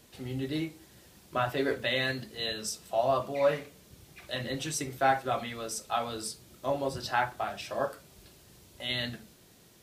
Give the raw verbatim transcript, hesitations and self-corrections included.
community. My favorite band is Fall Out Boy. An interesting fact about me was I was almost attacked by a shark, and